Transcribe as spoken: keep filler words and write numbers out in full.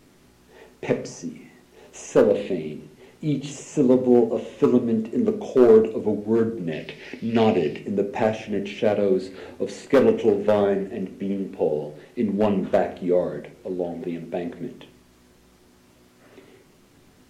Pepsi, cellophane, each syllable a filament in the cord of a word net, knotted in the passionate shadows of skeletal vine and beanpole in one backyard along the embankment.